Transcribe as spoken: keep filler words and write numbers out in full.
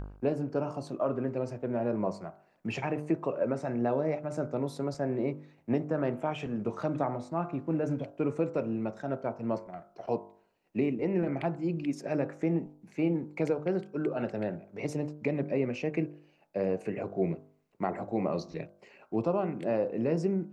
لازم ترخص الارض اللي انت مثلا هتبني عليها المصنع. مش عارف في ق- مثلا لوائح مثلا تنص مثلا ايه، ان انت ما ينفعش الدخان بتاع مصنعك يكون، لازم تحط له فلتر للمدخنه بتاعه المصنع تحط. ليه؟ لان لما حد يجي يسالك فين فين كذا وكذا تقول له انا تمام، بحيث ان انت تتجنب اي مشاكل آه، في الحكومه، مع الحكومه قصدي يعني. وطبعا آه، لازم